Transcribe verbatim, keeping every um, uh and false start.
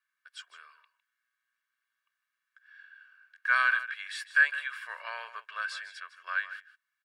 its will. God of peace, thank you for all the blessings of life